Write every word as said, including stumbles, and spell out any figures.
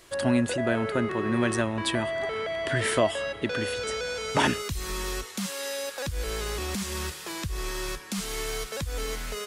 Strong and Fit by Antoine pour de nouvelles aventures, plus fort et plus fit. Bam!